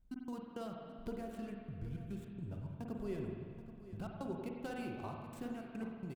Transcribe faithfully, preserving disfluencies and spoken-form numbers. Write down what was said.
కొత్తగా బీట్ చూసుకుని నమ్మకపోయాను. దాంతో ఒకేసారి ఆకాశాన్ని అప్పినట్టుంది.